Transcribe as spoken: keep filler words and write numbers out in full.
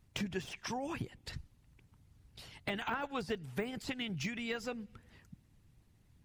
to destroy it. And I was advancing in Judaism